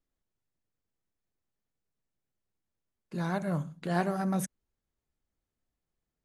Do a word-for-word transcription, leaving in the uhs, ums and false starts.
Claro, claro, además